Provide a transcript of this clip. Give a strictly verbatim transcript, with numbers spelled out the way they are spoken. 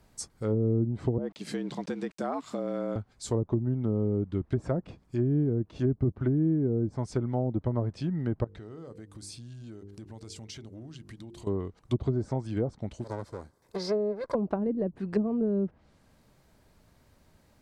Euh, une forêt qui fait une trentaine d'hectares euh, sur la commune euh, de Pessac et euh, qui est peuplée euh, essentiellement de pins maritimes, mais pas que, avec aussi euh, des plantations de chênes rouges et puis d'autres, euh, d'autres essences diverses qu'on trouve dans la forêt. J'ai vu qu'on parlait de la plus grande